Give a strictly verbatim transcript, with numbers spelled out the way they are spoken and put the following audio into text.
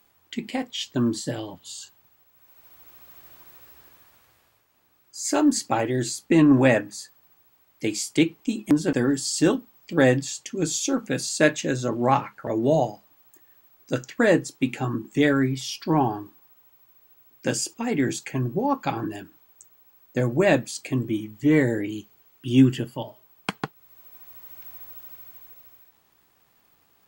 to catch themselves. Some spiders spin webs. They stick the ends of their silk threads to a surface such as a rock or a wall. The threads become very strong. The spiders can walk on them. Their webs can be very beautiful.